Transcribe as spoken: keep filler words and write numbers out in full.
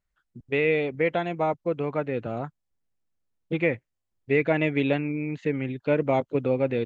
बे बेटा ने बाप को धोखा देता। ठीक है। बेटा ने विलन से मिलकर बाप को धोखा दे